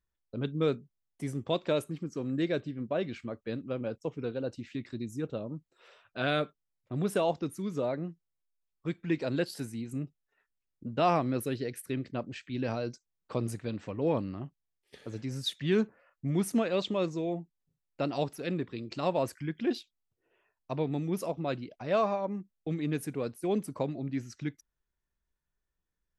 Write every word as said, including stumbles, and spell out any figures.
Damit wir diesen Podcast nicht mit so einem negativen Beigeschmack beenden, weil wir jetzt doch wieder relativ viel kritisiert haben. Äh, man muss ja auch dazu sagen, Rückblick an letzte Season, da haben wir solche extrem knappen Spiele halt konsequent verloren. Ne? Also dieses Spiel muss man erstmal so dann auch zu Ende bringen. Klar war es glücklich, aber man muss auch mal die Eier haben, um in eine Situation zu kommen, um dieses Glück zu